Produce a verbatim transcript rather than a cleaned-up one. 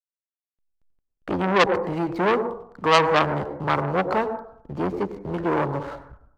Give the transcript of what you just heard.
перевод видео глазами мармока десять миллионов